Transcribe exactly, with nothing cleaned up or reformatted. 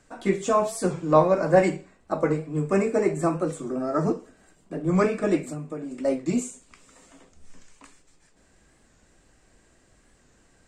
Kirchhoff's lower आधारित आपण एक न्यूमेरिकल एक्झाम्पल सोडवणार आहोत. The numerical example is like this.